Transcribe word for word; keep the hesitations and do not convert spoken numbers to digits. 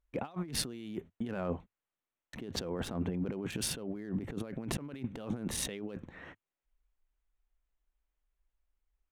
obviously, you know, schizo or something, but it was just so weird because, like, when somebody doesn't say what